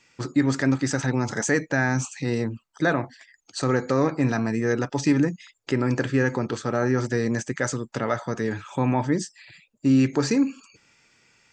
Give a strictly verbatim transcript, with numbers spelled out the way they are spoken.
ir buscando quizás algunas recetas, eh, claro, sobre todo en la medida de la posible, que no interfiera con tus horarios de, en este caso, tu trabajo de home office. Y pues sí,